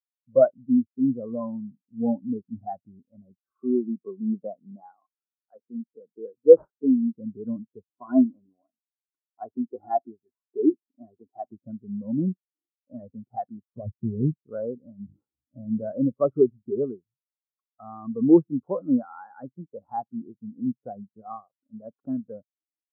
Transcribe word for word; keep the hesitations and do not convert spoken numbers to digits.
But these things alone won't make me happy, and I truly believe that now. I think that they're just things and they don't define anyone. I think that happy is a state, and I think happy comes in moments, and I think happy fluctuates, right? And and uh, and it fluctuates daily. Um, but most importantly, I, I think that happy is an inside job, and that's kind of the